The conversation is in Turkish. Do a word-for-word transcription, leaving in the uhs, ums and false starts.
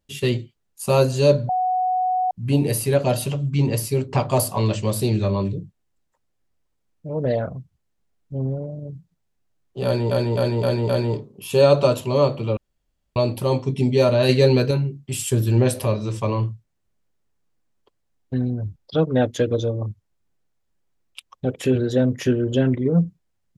şey sadece bin esire karşılık bin esir takas anlaşması imzalandı. O ne ya? Hmm. Yani yani yani yani yani şey hatta açıklama yaptılar. Lan Trump Putin bir araya gelmeden iş çözülmez tarzı falan. Hmm. Trump ne yapacak acaba? Hep çözüleceğim, çözüleceğim diyor.